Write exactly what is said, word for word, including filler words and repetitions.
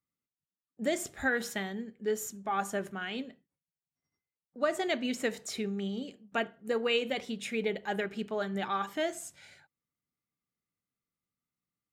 this person, this boss of mine, wasn't abusive to me, but the way that he treated other people in the office